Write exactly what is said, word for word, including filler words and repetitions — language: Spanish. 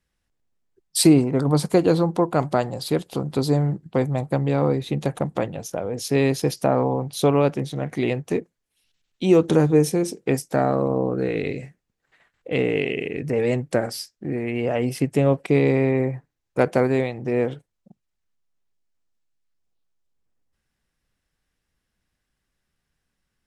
Sí, lo que pasa es que allá son por campañas, ¿cierto? Entonces, pues me han cambiado de distintas campañas. A veces he estado solo de atención al cliente y otras veces he estado de, eh, de ventas. Y ahí sí tengo que tratar de vender.